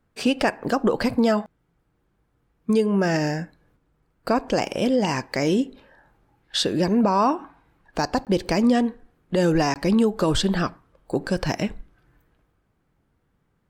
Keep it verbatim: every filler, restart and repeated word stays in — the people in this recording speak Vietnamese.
khía cạnh góc độ khác nhau. Nhưng mà có lẽ là cái sự gắn bó và tách biệt cá nhân đều là cái nhu cầu sinh học của cơ thể.